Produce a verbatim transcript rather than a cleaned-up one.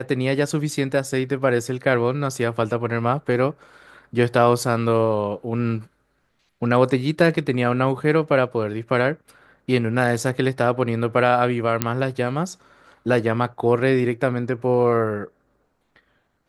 tenía ya suficiente aceite, parece el carbón, no hacía falta poner más, pero yo estaba usando un, una botellita que tenía un agujero para poder disparar y en una de esas que le estaba poniendo para avivar más las llamas, la llama corre directamente por,